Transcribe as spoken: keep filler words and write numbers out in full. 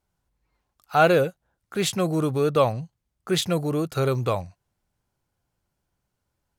आरो कृष्णगुरुबो दं कृष्णगुरु धोरोम दं।